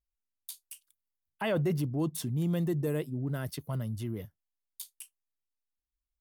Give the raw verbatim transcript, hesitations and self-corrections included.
Ayodeji bụ otu n'ime ndị dere iwu na-achịkwa Naịjirịa.